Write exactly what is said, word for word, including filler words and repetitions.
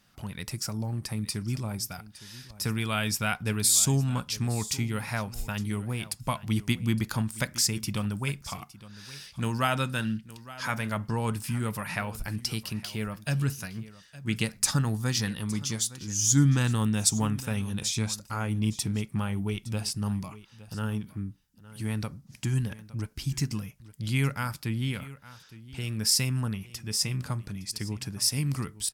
point. It takes a long time to realize that, to realize that there is so much more to your health than your weight, but we be, we become fixated on the weight part. You know, rather than having a broad view of our health and taking care of everything, we get tunnel vision and we just zoom in on this one thing, and it's just, I need to make my weight this number, and I you end up doing it repeatedly, year after year, paying the same money to the same companies to go to the same groups,